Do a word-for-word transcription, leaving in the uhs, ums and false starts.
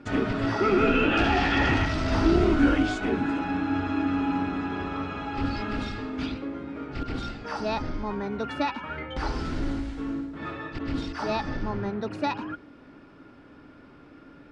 え、もうめんどくせえ。え、もうめんどくせえ。